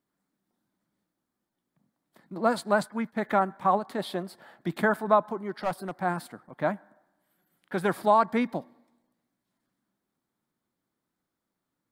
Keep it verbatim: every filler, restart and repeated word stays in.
Lest, lest we pick on politicians, be careful about putting your trust in a pastor, okay? Because they're flawed people.